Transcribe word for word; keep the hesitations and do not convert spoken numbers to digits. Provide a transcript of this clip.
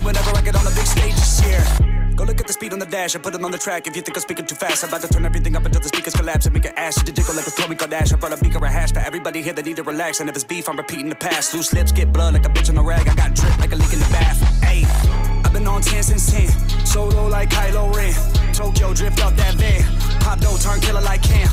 whenever I get on a big stage this year. Go look at the speed on the dash, I put it on the track. If you think I'm speaking too fast, I'm about to turn everything up until the speakers collapse and make an ass to the jiggle like a Khloe Kardashian. I brought a beaker of hash for everybody here that need to relax. And if it's beef, I'm repeating the past. Loose lips get blood like a bitch on a rag. I got drip like a leak in the bath. Ayy, I've been on ten since ten. Solo like Kylo Ren. Tokyo drift up that van. Pop dough, turn killer like Cam.